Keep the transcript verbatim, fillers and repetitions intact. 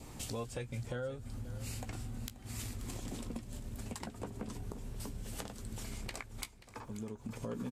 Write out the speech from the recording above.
well taken care of. A little compartment.